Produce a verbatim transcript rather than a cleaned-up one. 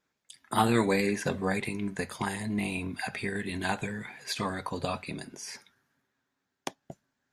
Other ways of writing the clan name appeared in other historical documents.